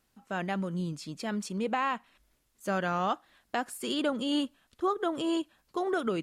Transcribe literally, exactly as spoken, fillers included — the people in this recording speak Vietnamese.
vào năm một nghìn chín trăm chín mươi ba. Do đó, bác sĩ đông y, thuốc đông y cũng được đổi